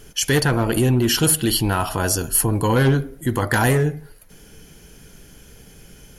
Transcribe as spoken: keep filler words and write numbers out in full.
Später variieren die schriftlichen Nachweise von Goil über Gail.